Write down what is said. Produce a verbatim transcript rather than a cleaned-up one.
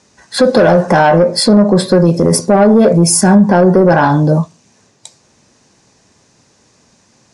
Sotto l'altare sono custodite le spoglie di Sant'Aldebrando.